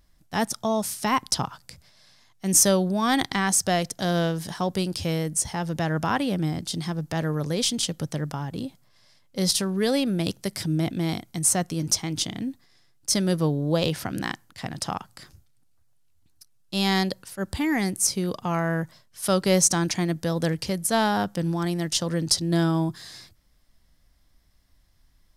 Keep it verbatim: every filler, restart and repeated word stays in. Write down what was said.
That's all fat talk. And so one aspect of helping kids have a better body image and have a better relationship with their body is to really make the commitment and set the intention to move away from that kind of talk. And for parents who are focused on trying to build their kids up and wanting their children to know